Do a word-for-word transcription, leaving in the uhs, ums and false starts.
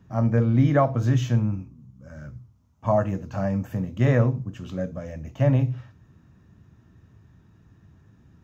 And the lead opposition uh, party at the time, Fine Gael, which was led by Enda Kenny,